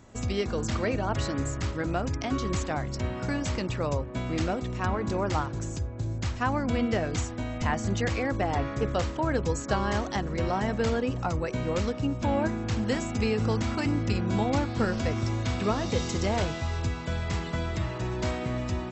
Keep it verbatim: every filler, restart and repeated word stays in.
This vehicle's great options: remote engine start, cruise control, remote power door locks, power windows, passenger airbag. If affordable style and reliability are what you're looking for, this vehicle couldn't be more perfect. Drive it today.